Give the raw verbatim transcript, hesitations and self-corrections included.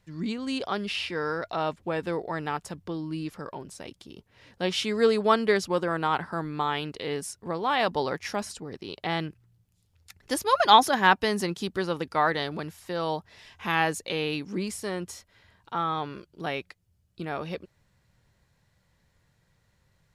really unsure of whether or not to believe her own psyche. Like, she really wonders whether or not her mind is reliable or trustworthy. And this moment also happens in Keepers of the Garden when Phil has a recent, um, like, you know, hip-